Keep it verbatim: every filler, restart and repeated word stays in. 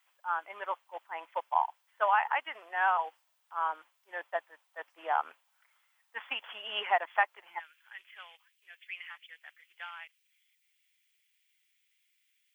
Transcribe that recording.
um, in middle school playing football. So I, I didn't know, um, you know, that the, that the um, the C T E had affected him until, you know, three and a half years after he died.